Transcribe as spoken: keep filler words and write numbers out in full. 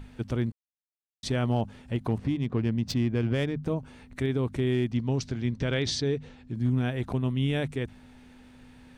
trentino. Siamo ai confini con gli amici del Veneto, credo che dimostri l'interesse di una economia che